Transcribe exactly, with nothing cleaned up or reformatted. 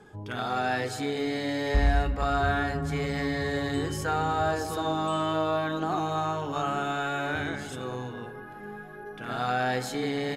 扎心班吉萨索那万数扎心